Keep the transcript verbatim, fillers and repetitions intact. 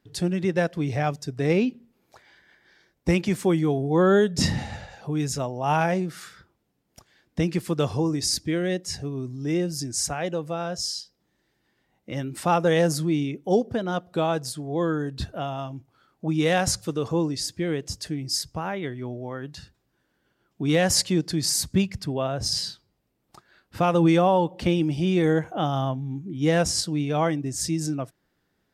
Opportunity that we have today. Thank you for your word, who is alive. Thank you for the Holy Spirit who lives inside of us. And Father, as we open up God's word, um, we ask for the Holy Spirit to inspire your word. We ask you to speak to us. Father, we all came here. Um, yes, we are in the season of